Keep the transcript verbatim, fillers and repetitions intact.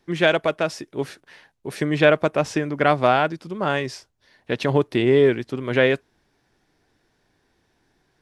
já era pra estar, o, fi- o filme já era pra estar sendo gravado e tudo mais. Já tinha roteiro e tudo, mas já ia